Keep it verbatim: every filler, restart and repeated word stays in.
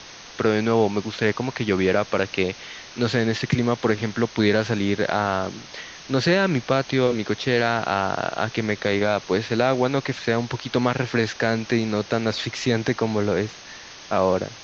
pero de nuevo me gustaría como que lloviera para que, no sé, en este clima, por ejemplo, pudiera salir a, no sé, a mi patio, a mi cochera, a, a que me caiga pues el agua, ¿no? Que sea un poquito más refrescante y no tan asfixiante como lo es ahora.